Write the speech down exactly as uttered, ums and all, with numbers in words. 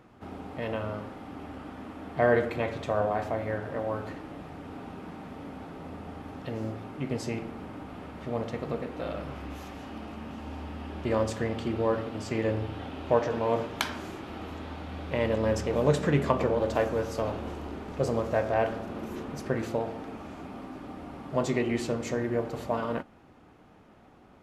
And uh, I already connected to our Wi-Fi here at work. And you can see, if you want to take a look at the, the on-screen keyboard, you can see it in portrait mode and in landscape. It looks pretty comfortable to type with, so it doesn't look that bad. It's pretty full. Once you get used to it, I'm sure you'll be able to fly on it.